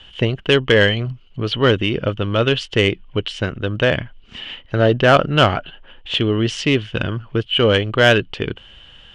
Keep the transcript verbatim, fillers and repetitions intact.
think their bearing was worthy of the mother state which sent them there, and I doubt not she will receive them with joy and gratitude.